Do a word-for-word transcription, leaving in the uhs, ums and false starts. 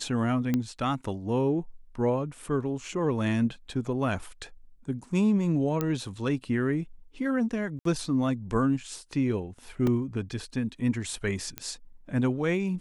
surroundings dot the low, broad, fertile shoreland to the left. The gleaming waters of Lake Erie here and there glisten like burnished steel through the distant interspaces, and away